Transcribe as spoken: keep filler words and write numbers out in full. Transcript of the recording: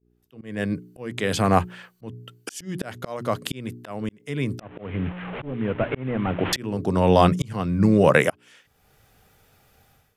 oikea sana, mutta syytä ehkä alkaa kiinnittää omiin elintapoihin huomiota enemmän kuin silloin, kun ollaan ihan nuoria.